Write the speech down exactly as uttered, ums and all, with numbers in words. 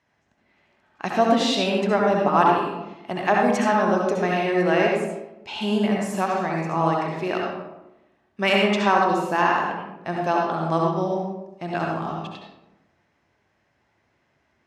I felt the shame throughout my body, and every time I looked at my hairy legs, pain and suffering is all I could feel. My inner child was sad and felt unlovable and unloved.